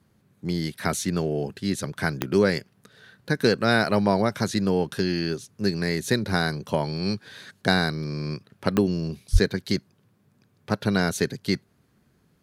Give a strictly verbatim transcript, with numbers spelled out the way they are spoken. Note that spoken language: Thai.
มีคาสิโนที่สำคัญอยู่ด้วยถ้าเกิดว่าเรามองว่าคาสิโนคือหนึ่งในเส้นทางของการพดุงเศรษฐกิจพัฒนาเศรษฐกิจ